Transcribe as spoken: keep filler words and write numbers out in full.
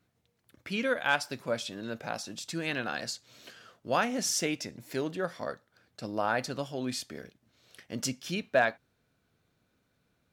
Peter asked the question in the passage to Ananias, "Why has Satan filled your heart to lie to the Holy Spirit and to keep back